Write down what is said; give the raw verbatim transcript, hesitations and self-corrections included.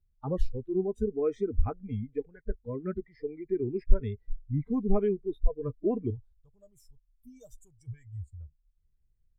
আমার সতেরো বছর বয়সের ভাগ্নি যখন একটা কর্ণাটকী সঙ্গীতের অনুষ্ঠানে নিখুঁতভাবে উপস্থাপনা করল, তখন আমি সত্যিই আশ্চর্য হয়ে গিয়েছিলাম।